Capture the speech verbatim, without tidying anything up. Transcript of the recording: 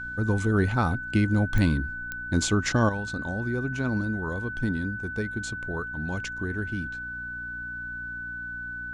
though very hot, gave no pain, and Sir Charles and all the other gentlemen were of opinion that they could support a much greater heat.